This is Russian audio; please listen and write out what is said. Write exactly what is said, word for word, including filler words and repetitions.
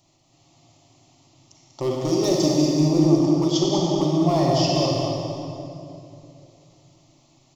Только я тебе говорю, ты почему не понимаешь, что